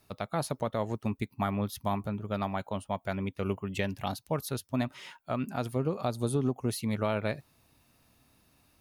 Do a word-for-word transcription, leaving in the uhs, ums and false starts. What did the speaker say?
acasă, poate au avut un pic mai mulți bani pentru că n-au mai consumat pe anumite lucruri gen transport, să spunem. Ați văzut, ați văzut lucruri similare